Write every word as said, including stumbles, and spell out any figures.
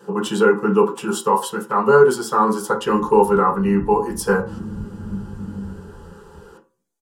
which is opened up just off Smithdown Road as it sounds. It's actually on Crawford Avenue, but it's a